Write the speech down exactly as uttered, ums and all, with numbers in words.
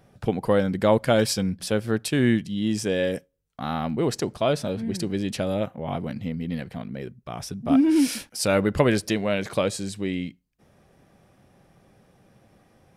Port Macquarie and the Gold Coast. And so for two years there, um, we were still close. Mm. We still visited each other. Well, I went to him. He didn't ever come to me, the bastard. But so we probably just didn't weren't as close as we